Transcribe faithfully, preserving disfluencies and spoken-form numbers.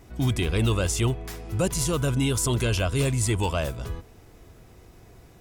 ou des rénovations, Bâtisseurs d'avenir s'engage à réaliser vos rêves.